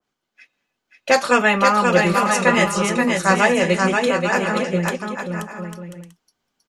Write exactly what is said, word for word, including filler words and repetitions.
quatre-vingts membres des forces canadiennes travaillent avec l'équipe.